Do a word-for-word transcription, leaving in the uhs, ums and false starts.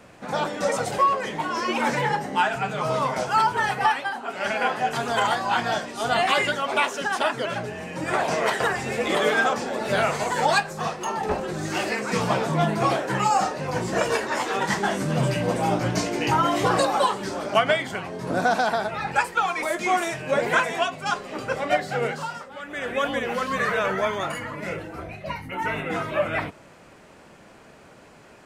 This is fine! I, I don't know what you got. Oh my god! I know, I know, I know. I took a massive chunk of it. Are you doing enough? Yeah. What? What the fuck? I'm Asian. That's not an excuse. Wait for it. Wait, that's fucked up. I'm used to this. One minute, one minute, one minute. No, one one.